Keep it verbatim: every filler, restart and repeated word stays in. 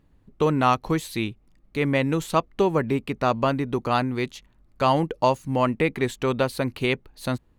ਤੋਂ ਨਾਖੁਸ਼ ਸੀ ਕਿ ਮੈਨੂੰ ਸਭ ਤੋਂ ਵੱਡੀ ਕਿਤਾਬਾਂ ਦੀ ਦੁਕਾਨ ਵਿੱਚ "ਕਾਉਂਟ ਆਫ਼ ਮੋਂਟੇ ਕ੍ਰਿਸਟੋ" ਦਾ ਸੰਖੇਪ ਸੰਸਕਰਣ